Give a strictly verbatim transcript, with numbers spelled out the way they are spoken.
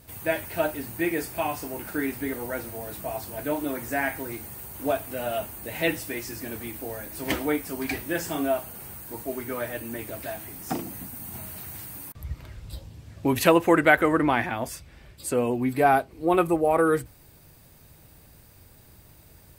that cut as big as possible to create as big of a reservoir as possible. I don't know exactly what the, the headspace is going to be for it. So we're going to wait till we get this hung up before we go ahead and make up that piece. We've teleported back over to my house. So we've got one of the water